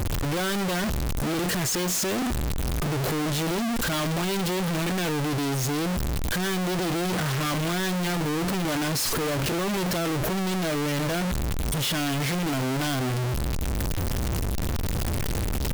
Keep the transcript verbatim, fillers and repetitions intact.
Uganda muri Kasese Bukujiri Kamwenje hamwe na Rubirizi kandi riri aha mwanya gw'okungana square kilomita rukumi na rwenda nshanju na munana.